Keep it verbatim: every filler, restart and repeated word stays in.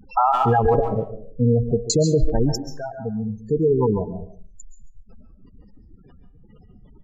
elaborado en la sección de estadística del Ministerio de Gobierno.